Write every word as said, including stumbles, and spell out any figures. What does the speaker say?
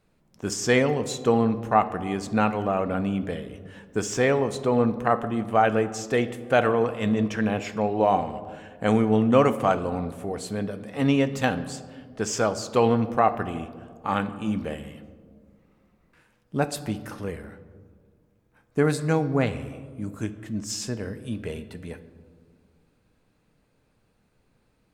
The sale of stolen property is not allowed on eBay. The sale of stolen property violates state, federal, and international law, and we will notify law enforcement of any attempts to sell stolen property on eBay. Let's be clear. There is no way you could consider eBay to be a